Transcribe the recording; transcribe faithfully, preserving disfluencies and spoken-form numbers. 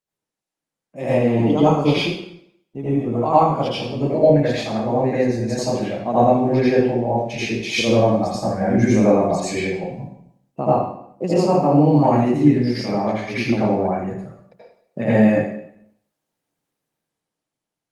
Ee, yaklaşık ne bileyim böyle Ankara çapında on beş tane falan benzinle satacak. Adam bu jetonunu altmış yetmiş liradan bahsediyor. Yani yüz liradan bahsediyor jetonunu. Tamam. E zaten bunun maliyeti yirmi üç lira. Başka bir şey kalma maliyeti. Ee,